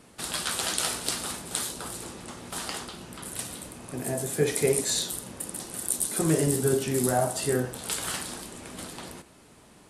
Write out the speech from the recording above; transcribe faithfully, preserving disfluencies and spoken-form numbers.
Gonna add the fish cakes. Come in individually wrapped here.